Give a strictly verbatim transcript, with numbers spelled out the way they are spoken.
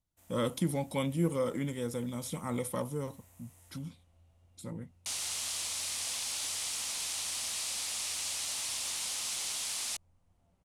euh, qui vont conduire euh, une réexamination à leur faveur. Tout, vous savez.